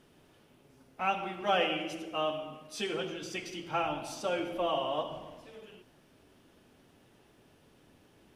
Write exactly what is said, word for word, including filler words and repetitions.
And we raised um, two hundred and sixty pounds so far.